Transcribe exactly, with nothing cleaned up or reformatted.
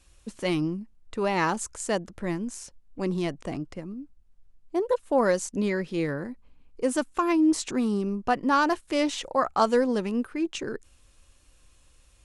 thing to ask," said the prince, when he had thanked him. "In the forest near here is a fine stream, but not a fish or other living creature.